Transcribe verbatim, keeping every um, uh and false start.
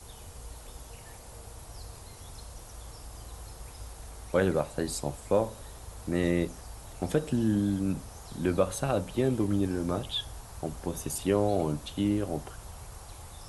Ouais, le Barça, ils sont forts. Mais en fait, le, le Barça a bien dominé le match en possession, en tir, en